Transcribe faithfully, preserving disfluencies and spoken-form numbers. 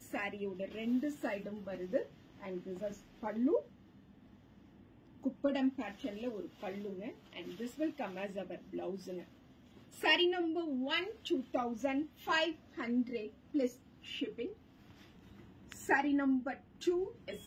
சாரியோட ரெண்டு சைடும் வருது. அண்ட் திஸ் இஸ் பல்லு, குப்படம் பேட்டர்ன்ல ஒரு பல்லுங்க. And this will come as our பிளவுஸ்ங்க. Sorry number one two thousand five hundred plus shipping. Saree number two is